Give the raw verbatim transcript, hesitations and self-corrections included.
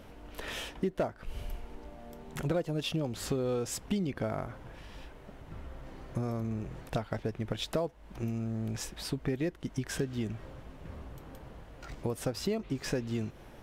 Итак, давайте начнем с спинника. Эм, так, опять не прочитал. М-м, супер редкий икс один. Вот совсем икс один.